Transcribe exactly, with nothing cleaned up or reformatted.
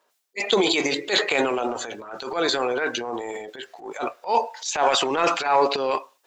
E tu mi chiedi il perché non l'hanno fermato, quali sono le ragioni per cui... Allora, o stava su un'altra auto